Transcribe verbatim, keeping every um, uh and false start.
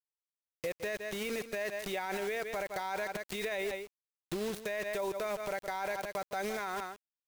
एते तीन सौ छियानवे प्रकारक चिड़ै, दू सौ चौदह प्रकारक पतंगा,